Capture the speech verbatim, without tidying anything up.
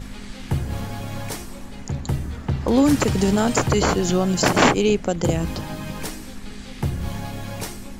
лунтик двенадцатый сезон все серии подряд